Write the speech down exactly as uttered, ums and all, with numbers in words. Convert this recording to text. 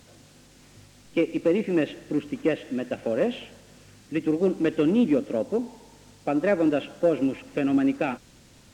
Και οι περίφημες προυστικές μεταφορές λειτουργούν με τον ίδιο τρόπο, παντρεύοντας κόσμους φαινομενικά